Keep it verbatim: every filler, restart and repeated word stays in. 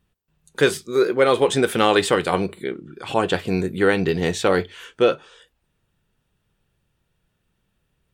Because when I was watching the finale, sorry, I'm hijacking the, your ending here, sorry, but